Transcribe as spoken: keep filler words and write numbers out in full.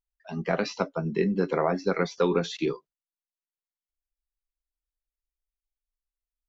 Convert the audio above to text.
Encara està pendent de treballs de restauració.